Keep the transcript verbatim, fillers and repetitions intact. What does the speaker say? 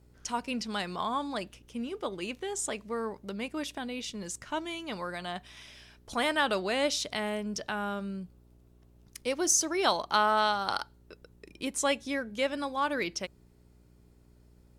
talking to my mom, like, can you believe this? Like, we're, the Make-A-Wish Foundation is coming and we're going to plan out a wish. And um, it was surreal. Uh, it's like you're given a lottery ticket.